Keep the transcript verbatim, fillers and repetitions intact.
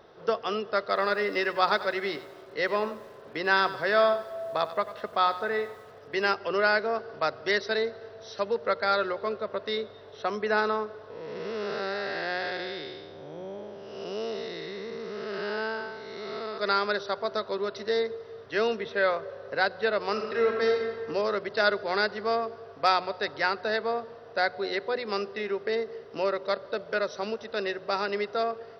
अंतकरण रे निर्वाह करिबी एवं बिना भय बा पक्षपात रे बिना अनुराग बा द्वेष रे सबु प्रकार लोकंक प्रति संविधान नाम रे शपथ करूछि जे जो विषय राज्यर मंत्री रूपे मोर विचार को अणा जीव बा मते ज्ञात हेबो ताकू एपरी मंत्री रूपे मोर कर्तव्यर समुचित निर्वाह निमित्त